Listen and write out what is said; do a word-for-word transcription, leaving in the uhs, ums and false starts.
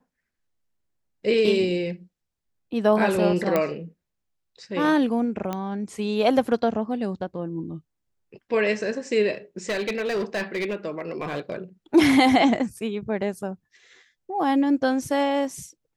Y Y dos algún gaseosas. ron. Ah, Sí. algún ron. Sí, el de frutos rojos le gusta a todo el mundo. Por eso, eso sí, de- si a alguien no le gusta es porque no toma nomás alcohol. Sí, por eso. Bueno, entonces